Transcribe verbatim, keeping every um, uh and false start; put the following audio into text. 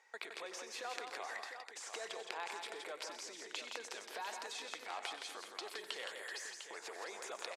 Marketplace and shopping cart. Schedule package pickups and see your cheapest and fastest shipping options from different carriers with rates up to